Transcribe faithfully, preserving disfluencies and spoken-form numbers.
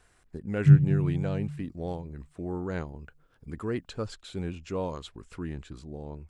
It measured nearly nine feet long and four around, and the great tusks in his jaws were three inches long.